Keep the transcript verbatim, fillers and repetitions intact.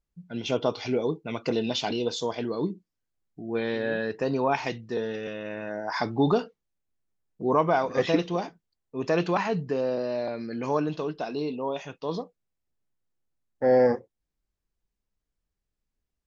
المشاوي بتاعته حلوه قوي، احنا ما اتكلمناش عليه بس هو حلو قوي. مم. وتاني واحد آه، حجوجة. ورابع ماشي. تالت واحد وتالت واحد آه، اللي هو اللي انت قلت عليه اللي هو يحيى الطازة. اه.